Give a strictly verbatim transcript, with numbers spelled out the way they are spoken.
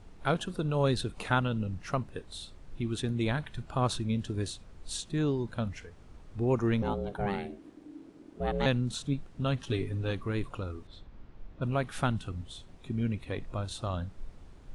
Out of the noise of cannon and trumpets, he was in the act of passing into this still country, bordering on the grave, where men sleep nightly in their grave clothes, and like phantoms communicate by sign.